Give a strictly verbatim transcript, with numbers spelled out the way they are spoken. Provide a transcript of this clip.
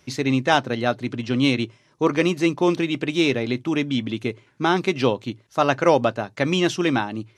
di serenità tra gli altri prigionieri, organizza incontri di preghiera e letture bibliche, ma anche giochi, fa l'acrobata, cammina sulle mani,